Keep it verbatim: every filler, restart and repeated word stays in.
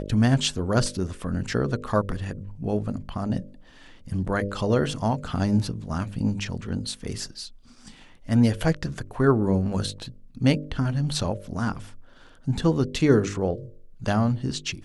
To match the rest of the furniture, the carpet had woven upon it in bright colors all kinds of laughing children's faces. And the effect of the queer room was to make Todd himself laugh until the tears rolled down his cheeks.